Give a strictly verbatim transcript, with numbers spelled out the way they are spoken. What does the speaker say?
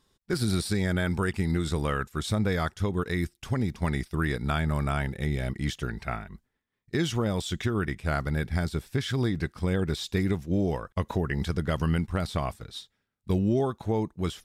This is a C N N breaking news alert for Sunday, October eighth, twenty twenty-three at nine oh nine a.m. Eastern Time. Israel's Security Cabinet has officially declared a state of war, according to the government press office. The war, quote, was